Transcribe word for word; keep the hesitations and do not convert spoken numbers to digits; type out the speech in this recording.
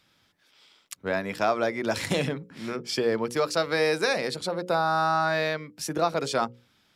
ואני חייב להגיד לכם, שהם הוציאו עכשיו זה, יש עכשיו את הסדרה החדשה,